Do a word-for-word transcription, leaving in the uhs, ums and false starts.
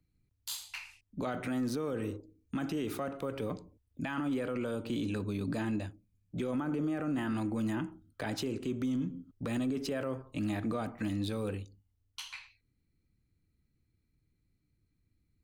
Got Rwenzori ma tye i Fort Portal dano yito loyo ki i lobo Uganda. Jo ma gimito neno gunya kacel ki bim bene gicito i nget got Rwenzori.